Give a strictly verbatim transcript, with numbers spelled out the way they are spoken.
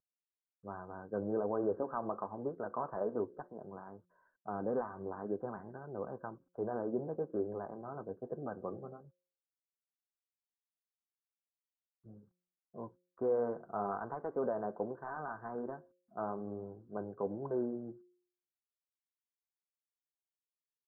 và và gần như là quay về số không mà còn không biết là có thể được chấp nhận lại uh, để làm lại về cái mảng đó nữa hay không. Thì nó lại dính tới cái chuyện là em nói là về cái tính bền vững của nó. Ừ. Ok, uh, anh thấy cái chủ đề này cũng khá là hay đó. Um, mình cũng đi